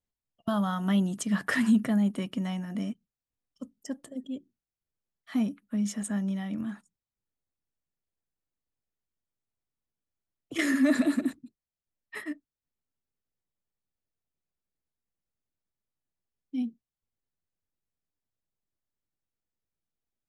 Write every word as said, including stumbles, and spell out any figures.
今は毎日学校に行かないといけないので、ちょ、ちょっとだけ、はい、お医者さんになります。はい。